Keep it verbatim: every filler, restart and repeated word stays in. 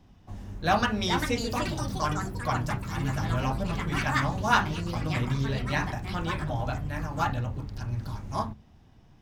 แล้วมันมีซิที่ต้องถอดตอนก่อนจับทันนะจ๊ะเดี๋ยวเราค่อยมาคุยกันเนาะว่าถอดตรงไหนดีอะไรเงี้ยแต่เท่านี้หมอแบบแนะนำว่าเดี๋ยวเราอุดทันกันก่อนเนาะ